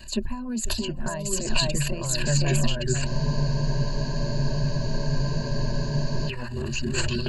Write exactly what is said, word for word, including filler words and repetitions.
Mister Powers keep eyes to eyes face for memoirs.